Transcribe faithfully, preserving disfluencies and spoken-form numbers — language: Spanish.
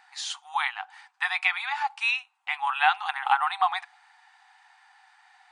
Venezuela. Desde que vives aquí en Orlando, anónimamente...